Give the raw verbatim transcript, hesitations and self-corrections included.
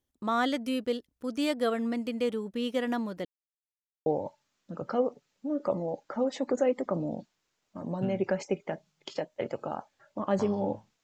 മാലദ്വീപിൽ പുതിയ ഗവൺമെന്റിന്റെ രൂപീകരണം മുതൽ こうなんか買う、なんかもう買う食材とかも、まあ、マンネリ化してきた、きちゃったりとか、まあ、味も